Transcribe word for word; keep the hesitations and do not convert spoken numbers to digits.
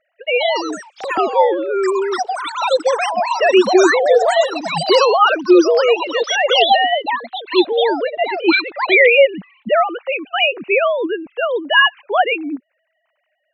They're on the same playing field, and so that's flooding.